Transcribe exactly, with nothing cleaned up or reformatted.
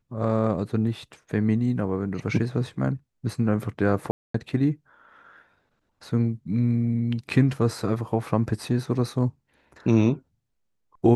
Äh, also nicht feminin, aber wenn du verstehst, was ich meine. Wir sind einfach der Fortnite Kitty. So ein, ein Kind, was einfach oft am P C ist oder so. Mhm.